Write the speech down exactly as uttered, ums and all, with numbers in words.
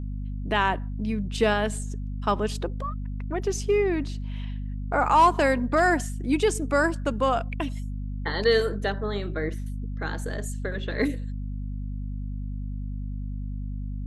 that you just published a book, which is huge, or authored, birth. You just birthed the book. Yeah, it is definitely a birth process for sure.